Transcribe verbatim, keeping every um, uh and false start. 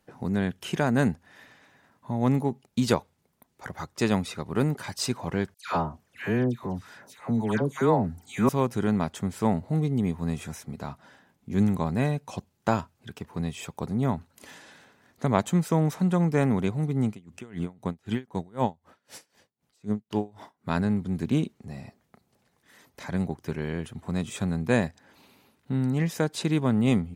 오늘 키라는 어, 원곡 이적, 바로 박재정 씨가 부른 같이 걸을까 선곡을 했고요. 이어서 들은 맞춤송 홍빈님이 보내주셨습니다. 윤건의 걷다 이렇게 보내주셨거든요. 일단 맞춤송 선정된 우리 홍빈님께 육 개월 이용권 드릴 거고요. 지금 또 많은 분들이 네, 다른 곡들을 좀 보내주셨는데 음, 일사칠이 번님